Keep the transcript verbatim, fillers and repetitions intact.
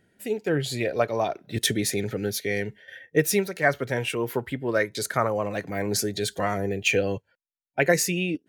I think there's yeah, like a lot to be seen from this game. It seems like it has potential for people that just kind of want to like mindlessly just grind and chill. Like I see